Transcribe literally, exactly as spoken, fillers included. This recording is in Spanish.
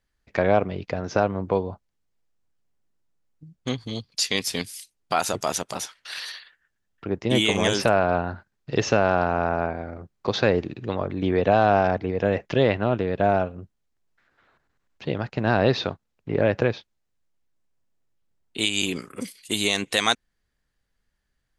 Cagarme y cansarme un poco. Ujú, sí, sí. Pasa, pasa, pasa. Porque tiene Y en como el, esa, esa cosa de como liberar, liberar estrés, ¿no? Liberar, sí, más que nada eso, liberar estrés. y, y en temas